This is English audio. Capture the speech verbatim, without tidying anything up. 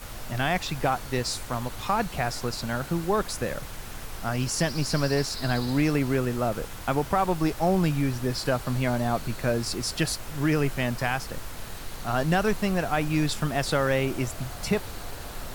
And I actually got this from a podcast listener who works there. Uh, he sent me some of this, and I really, really love it. I will probably only use this stuff from here on out because it's just really fantastic. Uh, another thing that I use from S R A is the tip